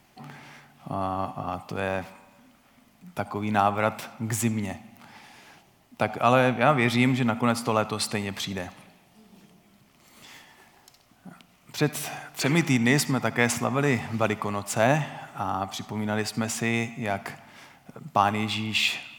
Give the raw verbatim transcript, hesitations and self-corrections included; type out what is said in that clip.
A, a to je takový návrat k zimě. Tak ale já věřím, že nakonec to léto stejně přijde. Před třemi týdny jsme také slavili Velikonoce a připomínali jsme si, jak Pán Ježíš